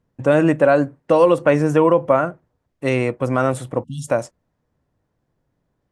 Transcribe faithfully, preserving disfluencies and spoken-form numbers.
Entonces, literal, todos los países de Europa, eh, pues mandan sus propuestas.